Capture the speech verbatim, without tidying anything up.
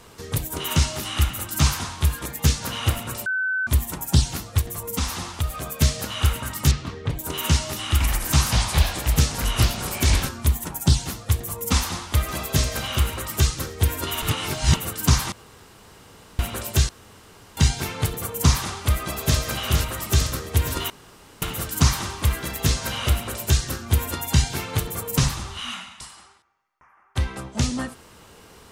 All my